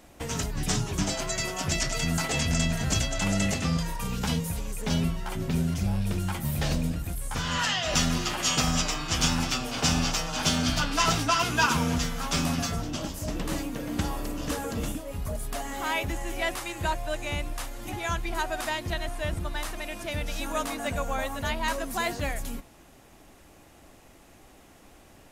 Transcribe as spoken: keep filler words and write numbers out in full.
Hi, this is Yasmin Gakbilgin here on behalf of Event Genesis, Momentum Entertainment, and eWorld Music Awards, and I have the pleasure